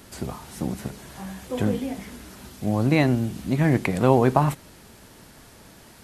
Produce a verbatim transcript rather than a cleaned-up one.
次吧，四五次。啊，都会练什么？我练一开始给了我一把。